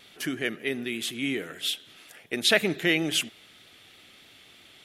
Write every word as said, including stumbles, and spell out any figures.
to him in these years. In Second Kings